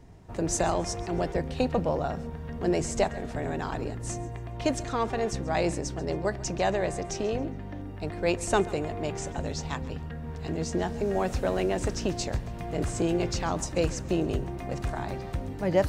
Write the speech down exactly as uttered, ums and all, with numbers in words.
themselves and what they're capable of when they step in front of an audience. Kids' confidence rises when they work together as a team and create something that makes others happy. And there's nothing more thrilling as a teacher than seeing a child's face beaming with pride. My